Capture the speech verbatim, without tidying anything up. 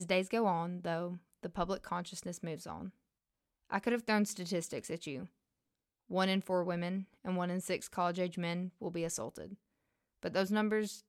As days go on, though, the public consciousness moves on. I could have thrown statistics at you. One in four women and one in six college-age men will be assaulted. But those numbers